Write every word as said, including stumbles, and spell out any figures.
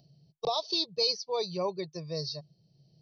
Buffy Baseball Yogurt Division